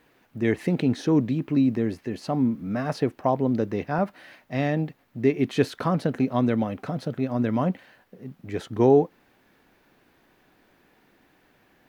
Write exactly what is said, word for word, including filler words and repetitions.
they're thinking so deeply, there's there's some massive problem that they have, and they, it's just constantly on their mind, constantly on their mind. Just go